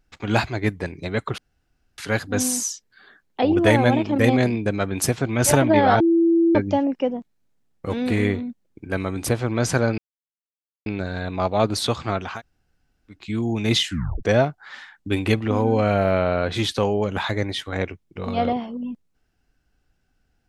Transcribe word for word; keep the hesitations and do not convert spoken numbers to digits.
من اللحمة جدا، يعني بياكل فراخ مم. بس. ايوه وانا ودايما دايما كمان. لما بنسافر في مثلا بيبقى واحده عندي. بتعمل كده. اوكي. امم. لما بنسافر مثلا آه، مع بعض السخنة ولا حاجة، بكيو نشوي بتاع، بنجيب له هو امم. شيش طاووق ولا حاجة نشويها له اللي يا هو. لهوي.